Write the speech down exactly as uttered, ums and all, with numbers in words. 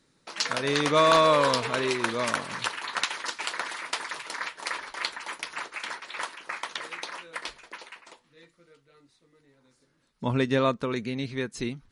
हरिबो हरिबो Mohli dělat tolik jiných věcí.